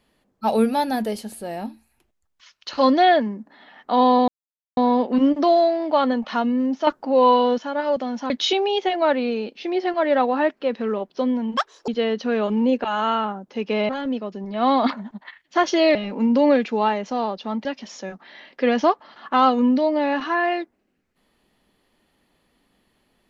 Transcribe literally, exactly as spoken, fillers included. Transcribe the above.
아, 얼마나 되셨어요? 저는 어, 어, 운동과는 담 쌓고 살아오던 사 취미 생활이 취미 생활이라고 할 게 별로 없었는데 이제 저희 언니가 되게 사람이거든요. 사실 네, 운동을 좋아해서 저한테 시작했어요. 그래서 아, 운동을 할